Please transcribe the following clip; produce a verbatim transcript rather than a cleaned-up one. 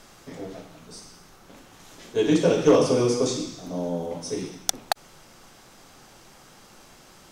多かったんです。で、できたら今日はそれを少しあの整理